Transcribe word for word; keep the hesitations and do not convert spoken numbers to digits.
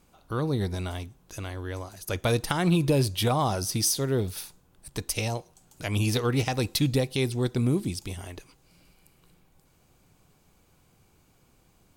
earlier than I than I realized. Like by the time he does Jaws, he's sort of at the tail. I mean, he's already had like two decades worth of movies behind him.